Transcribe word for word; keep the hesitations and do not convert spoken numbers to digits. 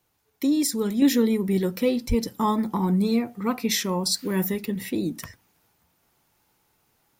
These will usually be located on or near rocky shores where they can feed.